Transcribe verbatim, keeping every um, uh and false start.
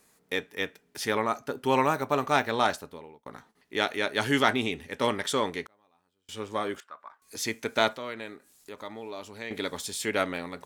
Et, et, siellä on, tuolla on aika paljon kaikenlaista tuolla ulkona. Ja, ja, ja hyvä niin, että onneksi onkin. Se olisi vain yksi tapa. Sitten tämä toinen, joka mulla osui henkilökohtaisesti sydämeen, on